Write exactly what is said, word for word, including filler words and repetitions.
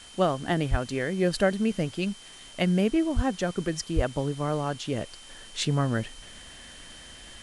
Well, anyhow, dear, you have started me thinking, and maybe we'll have Jockobinski at Bolivar Lodge yet, she murmured.